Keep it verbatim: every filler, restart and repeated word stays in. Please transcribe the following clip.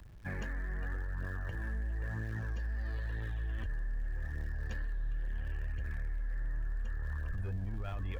The new Audi